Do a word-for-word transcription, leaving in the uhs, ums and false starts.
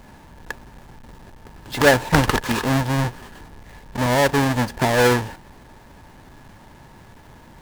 But you gotta think with the engine, you know, all the engine's powered